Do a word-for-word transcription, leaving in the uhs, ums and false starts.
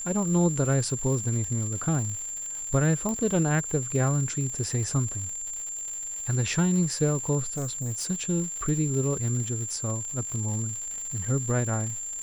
I don't know that I supposed anything of the kind, but I felt it an act of gallantry to say something. And the shining sail Kostas made such a pretty little image of itself at the moment in her bright eye,